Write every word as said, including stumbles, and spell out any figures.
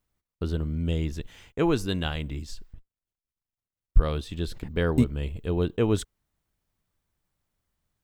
It was an amazing. It was the nineties. Pros, you just bear with me. It was. It was.